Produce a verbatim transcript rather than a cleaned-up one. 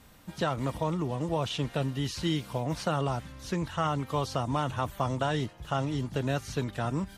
จากนครหลวงวอชิงตันดีซีของสหรัฐซึ่งท่านก็สามารถรับฟังได้ทางอินเทอร์เน็ตเช่นกัน